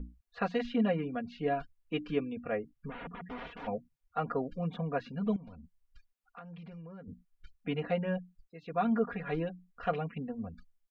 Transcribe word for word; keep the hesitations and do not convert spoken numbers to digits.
सासे सिनायै मानसिया एटिएमनिफ्राय बे समाव आंखौ उनसंगासिनो दंमोन। आं गिदोंमोन, बेनिखायनो जेसेबां गोख्रै हायो खारलांफिनदोंमोन।